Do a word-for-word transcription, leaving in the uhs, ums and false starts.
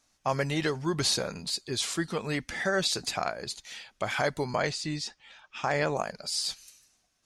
"Amanita rubescens" is frequently parasitized by "Hypomyces hyalinus".